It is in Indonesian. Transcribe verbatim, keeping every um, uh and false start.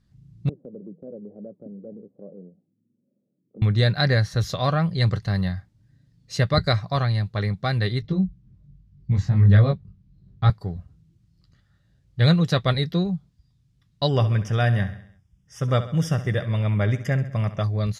Musa berbicara di hadapan Bani Israel. Kemudian ada seseorang yang bertanya, "Siapakah orang yang paling pandai itu?" Musa menjawab, "Aku." Dengan ucapan itu, Allah mencelanya, sebab Musa tidak mengembalikan pengetahuan